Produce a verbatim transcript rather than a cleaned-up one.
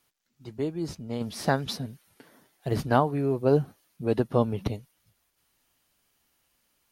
The baby is named Samson and is now viewable, weather permitting.